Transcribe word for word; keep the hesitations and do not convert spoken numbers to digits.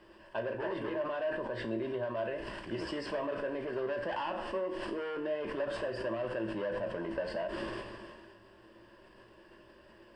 अगर कश्मीर हमारा है तो कश्मीरी भी हमारे, इस चीज़ को अमल करने की ज़रूरत है। आपने एक लफ्ज़ का इस्तेमाल कल किया था पंडिता साहब,